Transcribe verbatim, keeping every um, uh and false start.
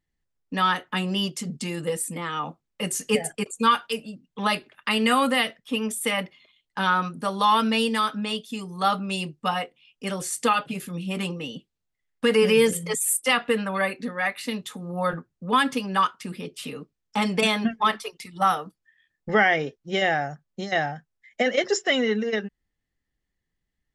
not I need to do this now. It's it's yeah. it's not it, like I know that King said um, the law may not make you love me, but it'll stop you from hitting me. But it mm-hmm. is a step in the right direction toward wanting not to hit you and then mm-hmm. wanting to love. Right. Yeah. Yeah. And interesting